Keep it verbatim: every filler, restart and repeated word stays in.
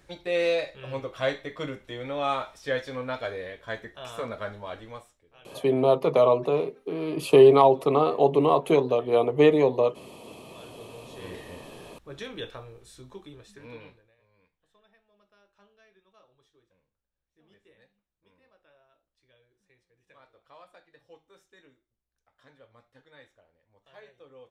見て、うん、本当帰ってくるっていうのは試合中の中で帰ってきそうna感じもありますけど. Filmlerde de herhalde şeyin altına odunu atıyorlar yani veriyorlar. 準備は多分すごく今してると思うんでね。その辺もまた考えるのが面白いじゃん。で見て見てまた違う選手が出たり。あと川崎でホッとしてる感じは全くないですからね。もうタイトルを